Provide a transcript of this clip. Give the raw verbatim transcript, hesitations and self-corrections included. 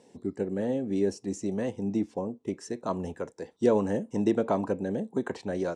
Computer में V S D C में Hindi font ठीक से काम नहीं करते या उन्हें हिंदी में काम करने में कोई कठिनाई आती है।